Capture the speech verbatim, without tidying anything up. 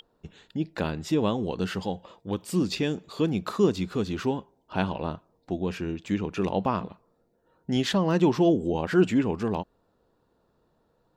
你感谢完我的时候，我自谦和你客气客气说还好啦，不过是举手之劳罢了。你上来就说我是举手之劳，